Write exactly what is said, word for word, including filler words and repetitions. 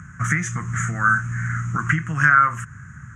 Facebook before where people have